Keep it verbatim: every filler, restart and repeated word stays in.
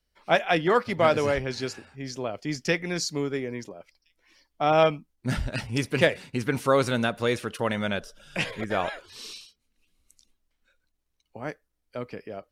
I, I Yorkie, by the way, has just he's left. He's taken his smoothie and he's left. Um, he's been okay. he's been frozen in that place for twenty minutes. He's out. Why? Okay, yeah.